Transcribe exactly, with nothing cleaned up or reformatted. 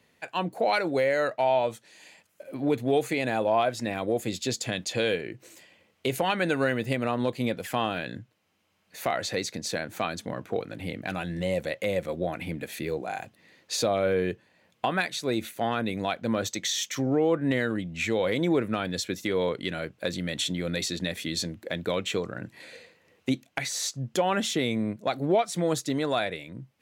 I'm quite aware of, with Wolfie in our lives now, Wolfie's just turned two. If I'm in the room with him and I'm looking at the phone, as far as he's concerned, phone's more important than him. And I never, ever want him to feel that. So I'm actually finding like the most extraordinary joy, and you would have known this with your, you know, as you mentioned, your nieces, nephews and, and godchildren, the astonishing, like what's more stimulating